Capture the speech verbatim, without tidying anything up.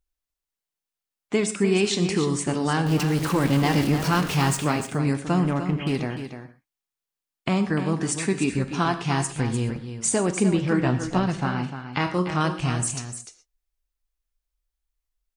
There's creation tools that allow you to record and edit your podcast right from your phone or computer. Anchor will distribute your podcast for you, so it can be heard on Spotify, Apple Podcast,